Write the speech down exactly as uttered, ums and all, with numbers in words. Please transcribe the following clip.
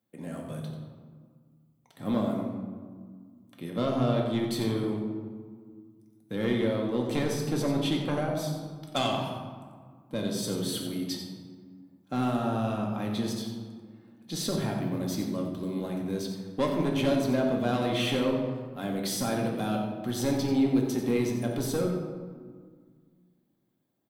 right now, but come on. Give a hug, you two. There you go. A little kiss. Kiss on the cheek, perhaps? Ah, that is so sweet. Ah, uh, I just... Just so happy when I see love bloom like this. Welcome to Judd's Napa Valley Show. I'm excited about presenting you with today's episode.